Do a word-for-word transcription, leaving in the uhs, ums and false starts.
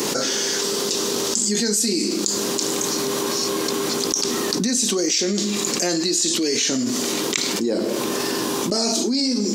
you can see this situation and this situation. Yeah. But we